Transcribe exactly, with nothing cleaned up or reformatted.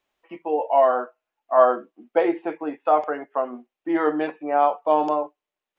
people are are basically suffering from fear of missing out, FOMO.